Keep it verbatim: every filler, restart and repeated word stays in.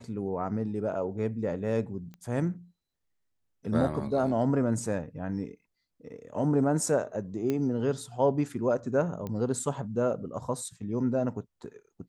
وعامل لي بقى وجايب لي علاج ود- فاهم. الموقف فاهمك ده انا اه. عمري ما انساه يعني. عمري ما انسى قد ايه من غير صحابي في الوقت ده، او من غير الصاحب ده بالاخص في اليوم ده، انا كنت كنت